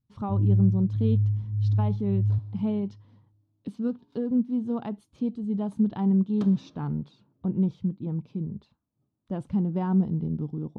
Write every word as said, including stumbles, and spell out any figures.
Frau ihren Sohn trägt, streichelt, hält. Es wirkt irgendwie so, als täte sie das mit einem Gegenstand und nicht mit ihrem Kind. Da ist keine Wärme in den Berührungen.